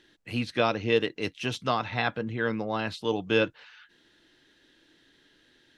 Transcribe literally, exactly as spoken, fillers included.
he's got to hit it. It's just not happened here in the last little bit.